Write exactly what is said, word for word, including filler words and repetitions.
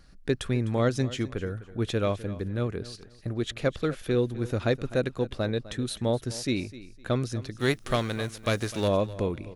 between Mars and Jupiter, which had often been noticed, and which Kepler filled with a hypothetical planet too small to see, comes into great prominence by this law of Bode.